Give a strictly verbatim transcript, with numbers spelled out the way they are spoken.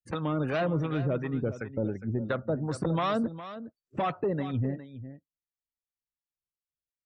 मुसलमान गैर मुस्लिम से शादी नहीं कर सकता लड़की से जब तक मुसलमान फाटे नहीं है।